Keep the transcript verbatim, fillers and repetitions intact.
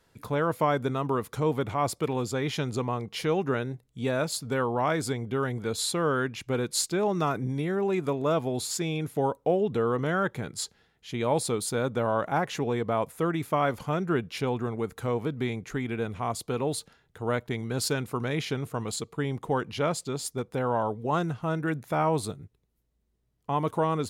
He clarified the number of COVID hospitalizations among children. Yes, they're rising during this surge, but it's still not nearly the levels seen for older Americans. She also said there are actually about thirty-five hundred children with COVID being treated in hospitals, correcting misinformation from a Supreme Court justice that there are one hundred thousand. Omicron is